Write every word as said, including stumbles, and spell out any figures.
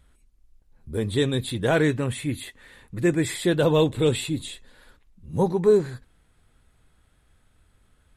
Będziemy ci dary nosić, gdybyś się dała uprosić. Mógłbych...